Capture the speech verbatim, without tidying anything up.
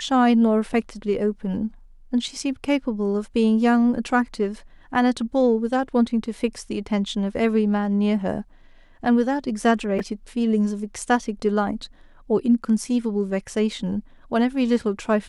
dark-eyed nor affectedly open, and she seemed capable of being young, attractive, and at a ball without wanting to fix the attention of every man near her, and without exaggerated feelings of ecstatic delight or inconceivable vexation on every little trifling